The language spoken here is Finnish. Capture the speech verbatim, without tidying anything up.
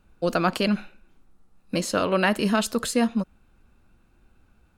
muutamakin, missä on ollut näitä ihastuksia.